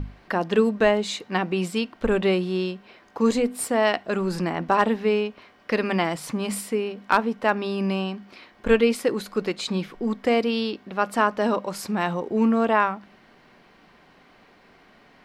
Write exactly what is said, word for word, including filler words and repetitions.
Kadrůbež nabízí k prodeji kuřice různé barvy, krmné směsi a vitamíny. Prodej se uskuteční v úterý dvacátého osmého února.